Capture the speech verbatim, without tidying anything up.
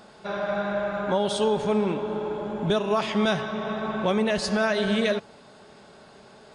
موصوف بالرحمة ومن أسمائه